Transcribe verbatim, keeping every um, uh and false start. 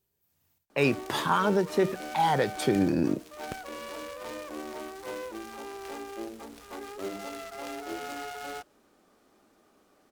a positive attitude